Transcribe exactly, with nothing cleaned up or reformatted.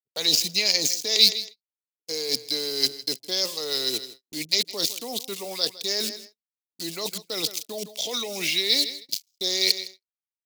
Palestiniens essayent euh, de, de faire euh, une équation selon laquelle une occupation prolongée, c'est